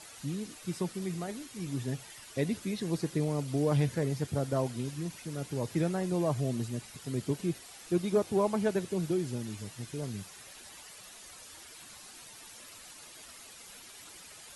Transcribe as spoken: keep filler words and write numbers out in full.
que, que são filmes mais antigos, né? É difícil você ter uma boa referência para dar alguém de um filme atual. Tirando a Enola Holmes, né? Que tu comentou que, eu digo atual, mas já deve ter uns dois anos, já, tranquilamente.